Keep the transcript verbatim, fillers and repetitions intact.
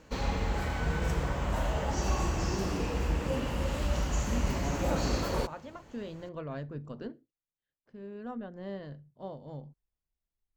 마지막 주에 있는 걸로 알고 있거든? 그러면은, 어, 어.